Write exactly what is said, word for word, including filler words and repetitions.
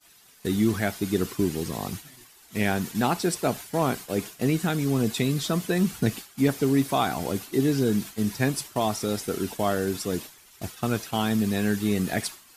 that you have to get approvals on. And not just up front, like anytime you want to change something, like you have to refile. Like it is an intense process that requires like a ton of time and energy and ex-